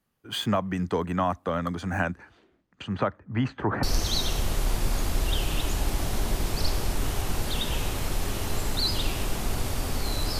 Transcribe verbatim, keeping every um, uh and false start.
snabbintåg i NATO eller något sånt här. Som sagt, visst tror jag.